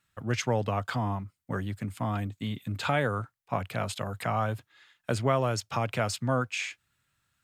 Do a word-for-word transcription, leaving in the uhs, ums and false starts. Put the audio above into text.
rich roll dot com, where you can find the entire podcast archive, as well as podcast merch,